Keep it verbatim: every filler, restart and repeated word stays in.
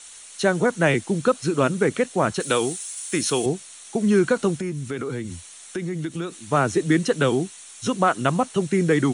Trang web này cung cấp dự đoán về kết quả trận đấu, tỷ số, cũng như các thông tin về đội hình, tình hình lực lượng và diễn biến trận đấu, giúp bạn nắm bắt thông tin đầy đủ.